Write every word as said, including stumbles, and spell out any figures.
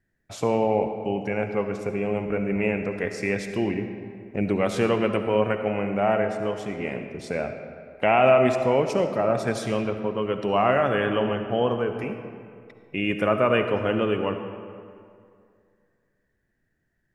caso tú tienes lo que sería un emprendimiento que sí es tuyo. En tu caso yo lo que te puedo recomendar es lo siguiente, o sea, cada bizcocho, cada sesión de fotos que tú hagas es lo mejor de ti y trata de cogerlo de igual